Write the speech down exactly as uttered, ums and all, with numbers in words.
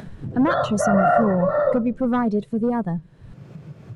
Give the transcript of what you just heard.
A mattress on the floor could be provided for the other.